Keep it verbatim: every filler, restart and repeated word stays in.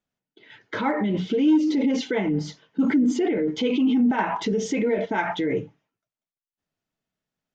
Cartman flees to his friends, who consider taking him back to the cigarette factory.